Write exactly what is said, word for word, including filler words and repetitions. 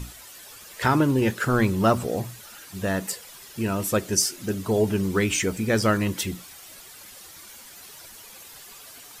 commonly occurring level that, you know, it's like this, the golden ratio. If you guys aren't into